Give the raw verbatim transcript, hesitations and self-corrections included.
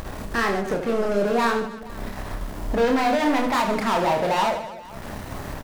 อ่านหนังสือพิมพ์วันนี้หรือยังหรือไม่เรื่องนั้นกลายเป็นข่าวใหญ่ไปแล้ว